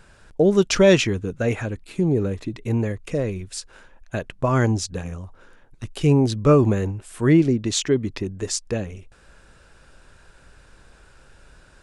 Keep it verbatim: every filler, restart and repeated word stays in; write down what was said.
All the treasure that they had accumulated in their caves at Barnesdale, the king's bowmen freely distributed this day.